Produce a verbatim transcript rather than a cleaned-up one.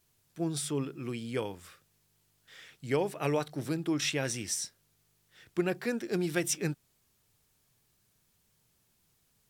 punsul lui Iov. Iov a luat cuvântul și a zis: până când îmi veți